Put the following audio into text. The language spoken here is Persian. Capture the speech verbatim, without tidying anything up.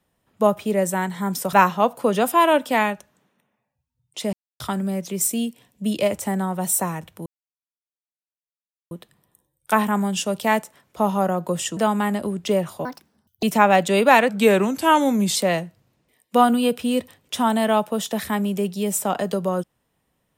با پیرزن همسخن وهاب کجا فرار کرد؟ چهره خانم ادریسی بی‌اعتنا و سرد بود. قهرمان شوکت پاها را گشود. دامن او جر خورد. بی توجهی برات گرون تموم میشه. بانوی پیر چانه را پشت خمیدگی ساعد و باز